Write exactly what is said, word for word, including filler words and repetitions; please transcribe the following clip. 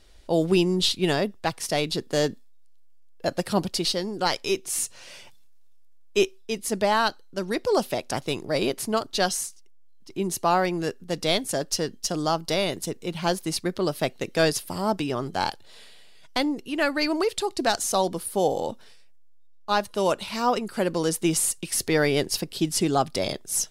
or whinge, you know, backstage at the at the competition. Like it's it it's about the ripple effect, I think, Ree. It's not just inspiring the, the dancer to to love dance. It it has this ripple effect that goes far beyond that. And, you know, Ree, when we've talked about soul before, I've thought, how incredible is this experience for kids who love dance?